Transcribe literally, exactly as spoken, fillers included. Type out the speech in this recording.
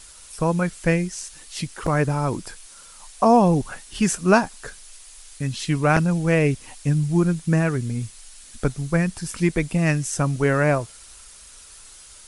saw my face, she cried out, "Oh, he's black!" And she ran away and wouldn't marry me, but went to sleep again somewhere else.